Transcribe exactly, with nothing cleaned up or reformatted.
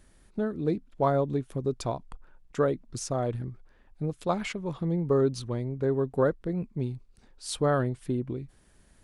Abner leaped wildly for the top, Drake beside him. In the flash of a hummingbird's wing they were gripping me, swearing feebly.